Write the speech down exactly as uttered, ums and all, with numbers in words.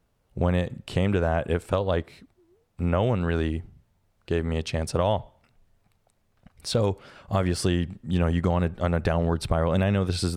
when it came to that, it felt like no one really gave me a chance at all. So obviously, you know, you go on a, on a downward spiral. And I know this is